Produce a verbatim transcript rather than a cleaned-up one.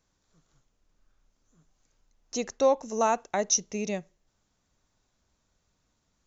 тик ток влад а четыре